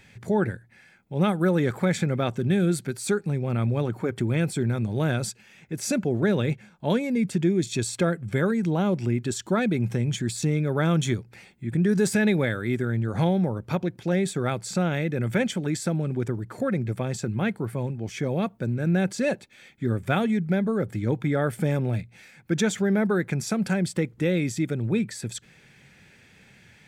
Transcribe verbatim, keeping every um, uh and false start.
Porter. Well, not really a question about the news, but certainly one I'm well equipped to answer nonetheless. It's simple, really. All you need to do is just start very loudly describing things you're seeing around you. You can do this anywhere, either in your home or a public place or outside, and eventually someone with a recording device and microphone will show up, and then that's it. You're a valued member of the O P R family. But just remember, it can sometimes take days, even weeks of